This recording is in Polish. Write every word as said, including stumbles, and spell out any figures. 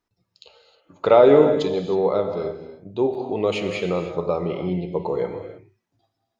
W kraju, gdzie nie było Ewy, duch unosił się nad wodami i niepokojem.